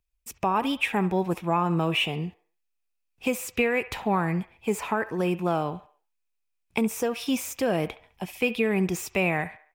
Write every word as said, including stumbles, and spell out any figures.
His body trembled with raw emotion. His spirit torn, his heart laid low. And so he stood, a figure in despair,